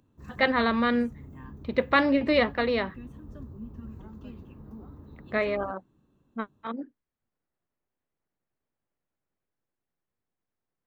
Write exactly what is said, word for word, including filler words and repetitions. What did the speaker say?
kan halaman di depan gitu ya kali ya. Kayak